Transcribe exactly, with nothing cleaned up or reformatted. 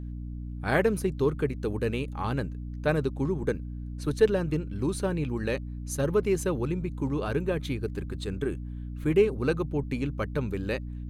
ஆடம்ஸை தோற்கடித்த உடனே ஆனந்த் தனது குழுவுடன் சுவிட்சர்லாந்தின் லூசானில் உள்ள சர்வதேச ஒலிம்பிக் குழு அருங்காட்சியகத்திற்குச் சென்று, ஃபிடே உலகப் போட்டியில் பட்டம் வெல்ல